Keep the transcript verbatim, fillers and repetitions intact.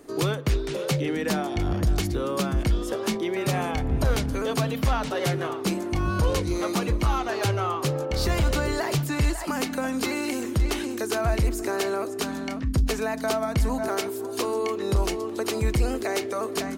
What? Give me that. Slow one. So, give me that. Uh, your body faster, you know. Your body faster, you know. Sure you go like this, my country. Cause our lips can lock. It's like our two can. Oh no. What do you think I thought?